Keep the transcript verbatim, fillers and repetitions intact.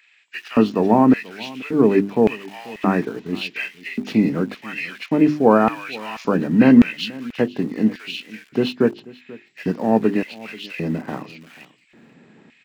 because the lawmakers literally pulled all nighter. They spent eighteen or twenty or twenty-four hours offering amendments protecting interests in the district, and it all began Wednesday in the House.